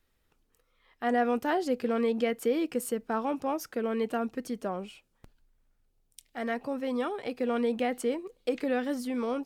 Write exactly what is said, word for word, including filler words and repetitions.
Un avantage est que l'on est gâté et que ses parents pensent que l'on est un petit ange. Un inconvénient est que l'on est gâté et que le reste du monde